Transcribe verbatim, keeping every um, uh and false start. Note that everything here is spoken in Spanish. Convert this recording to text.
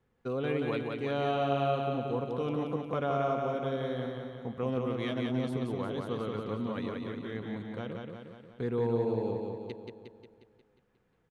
Dólar igual, igual queda como corto a lo mejor para poder eh, comprar una propiedad en alguno de esos lugares, o sobre todo en Nueva York, yo creo que es muy caro, pero